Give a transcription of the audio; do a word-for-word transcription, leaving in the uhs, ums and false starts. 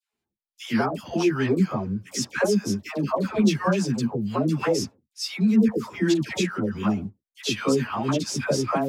The app pulls your income, expenses, and upcoming charges into one place so you can get the clearest picture of your money. It shows how much to set aside